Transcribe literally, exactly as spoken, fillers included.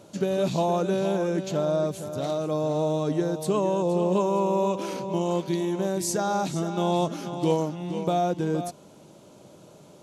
به حال کفترای تو مقیم صحن و گنبدت